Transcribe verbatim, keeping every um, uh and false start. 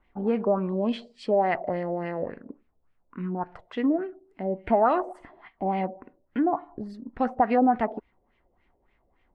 w jego mieście matczynym, Teos, no, postawiono taki